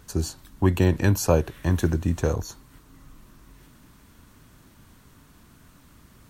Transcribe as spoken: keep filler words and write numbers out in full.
we gain insight into the details.